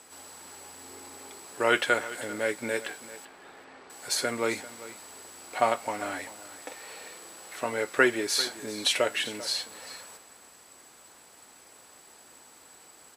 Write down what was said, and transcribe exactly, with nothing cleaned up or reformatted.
Rotor and Magnet Assembly, Part one A. From our previous instructions,